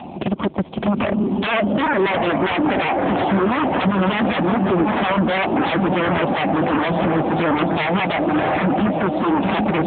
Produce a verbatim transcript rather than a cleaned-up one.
going to put this together. Uh, there are a lot of not put out. I mean, I have looked and found that as a journalist, I've looked at most of the journalists. I have an interesting capital